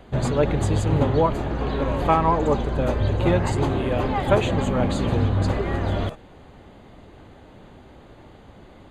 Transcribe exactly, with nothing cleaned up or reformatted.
So they can see some of the work, the fine artwork that the, the kids and the uh, professionals are actually doing.